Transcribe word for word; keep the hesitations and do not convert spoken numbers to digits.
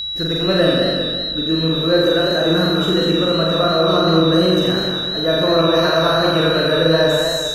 degmadan gudoomiye ku-xigeenka dhanka arrimaha bulshada degmada Matabaan oo la warbaahinta ayaa ka warramay xaaladaha ka jira magaaladaas.